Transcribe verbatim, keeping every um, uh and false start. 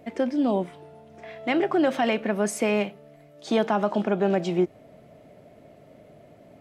É tudo novo. Lembra quando eu falei pra você que eu tava com problema de visão?